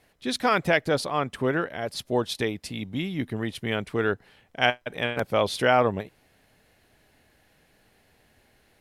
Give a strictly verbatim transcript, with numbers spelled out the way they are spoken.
just contact us on Twitter at SportsDayTB. You can reach me on Twitter at N F L Stroud.